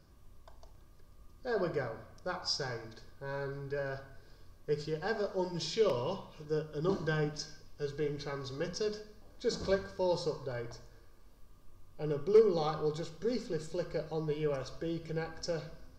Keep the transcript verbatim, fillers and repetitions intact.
There we go, that's saved. And uh, if you're ever unsure that an update has been transmitted, just click Force Update and a blue light will just briefly flicker on the U S B connector,